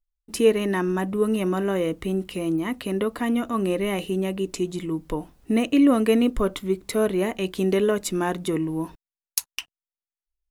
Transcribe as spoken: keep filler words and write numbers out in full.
Nitiere nam maduong'ie moloyo e piny Kenya kendo kanyo ong'ere ahinya gi tij lupo. Ne iluonge ni Port Victoria e kinde loch mar Joluo.